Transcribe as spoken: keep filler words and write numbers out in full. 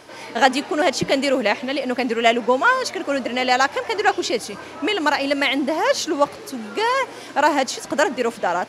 غادي يكونوا هادشي كنديروه لها حنا لانه كنديروا لها لو كوماج كنكونوا درنا لها لاكريم كنديروا لها كلشي هادشي. مي المراه الا ما عندهاش الوقت كاع راه هادشي تقدر ديرو في دارها.